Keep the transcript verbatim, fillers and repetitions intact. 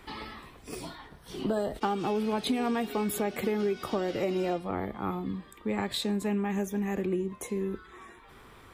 But um, I was watching it on my phone, so I couldn't record any of our um, reactions, and my husband had to leave to